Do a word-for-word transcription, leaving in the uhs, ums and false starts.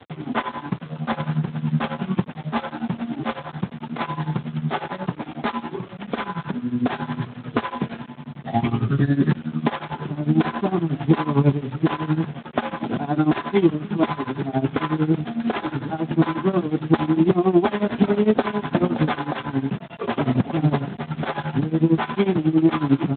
I don't feel